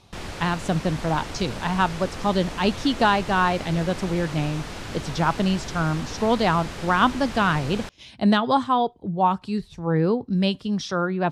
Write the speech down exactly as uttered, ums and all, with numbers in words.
I have something for that too. I have what's called an Ikigai guide. I know that's a weird name. It's a Japanese term. Scroll down, grab the guide, and that will help walk you through making sure you have